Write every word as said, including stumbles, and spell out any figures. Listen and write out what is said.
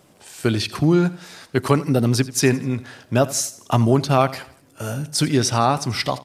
Völlig cool. Wir konnten dann am siebzehnten März am Montag äh, zu I S H zum Start